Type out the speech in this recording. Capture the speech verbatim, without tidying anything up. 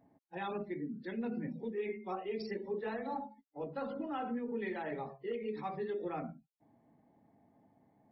कयामत के दिन जन्नत में खुद एक एक से खुद जाएगा और दस गुण आदमियों को ले जाएगा, एक एक हाफिज कुरान।